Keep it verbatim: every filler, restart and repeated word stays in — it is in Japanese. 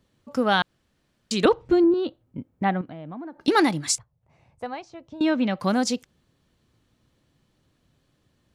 僕はじろっぷんになる、えー、間もなく今なりました。毎週金曜日のこの時間